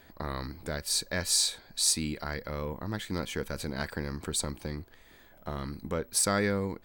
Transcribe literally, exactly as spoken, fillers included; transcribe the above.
Um, that's S C I O. I'm actually not sure if that's an acronym for something. Um, but S C I O